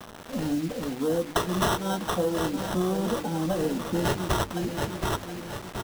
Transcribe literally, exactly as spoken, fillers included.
and a red t-shirt holding food on a busy street.